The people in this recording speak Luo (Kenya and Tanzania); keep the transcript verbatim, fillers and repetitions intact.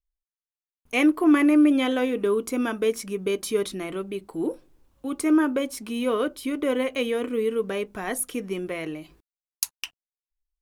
En kumane minyalo yudo ute ma bechgi bet yot Nairobi kuu? Ute ma bechgi yot yudore e yor Ruiru Bypass kidhi mbele.